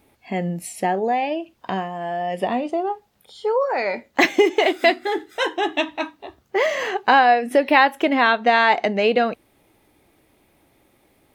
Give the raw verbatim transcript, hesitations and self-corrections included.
Hensele. Uh, is that how you say that? Sure. um, so cats can have that, and they don't